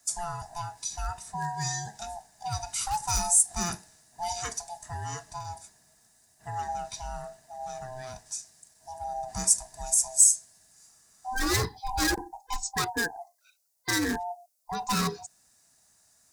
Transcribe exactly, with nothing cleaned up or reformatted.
uh, and cared for me. And, you know, the truth is that we have to be proactive around our care no matter what, even in the best of places. It's